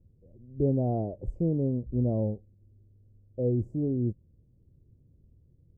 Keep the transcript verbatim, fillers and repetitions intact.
been uh, streaming, you know, a series